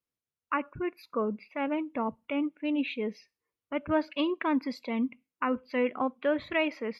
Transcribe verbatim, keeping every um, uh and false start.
Atwood scored seven top ten finishes, but was inconsistent outside of those races.